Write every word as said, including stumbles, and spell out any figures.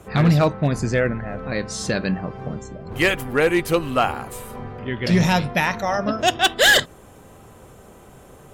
How many health points does Aridon have? I have seven health points left. Get ready to laugh. You're gonna Do you have back armor?